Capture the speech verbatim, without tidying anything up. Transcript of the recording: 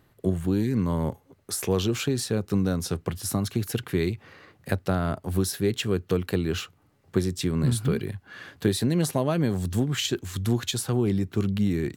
увы, но сложившаяся тенденция протестантских церквей — это высвечивать только лишь позитивные uh-huh. истории. То есть, иными словами, в, двух, в двухчасовой литургии